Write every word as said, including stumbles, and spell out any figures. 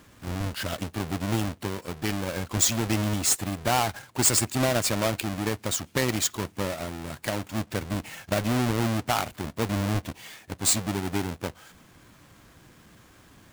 annuncia il provvedimento del Consiglio dei Ministri. Da questa settimana siamo anche in diretta su Periscope, all'account Twitter di Radio uno, ogni parte, un po' di minuti, è possibile vedere un po'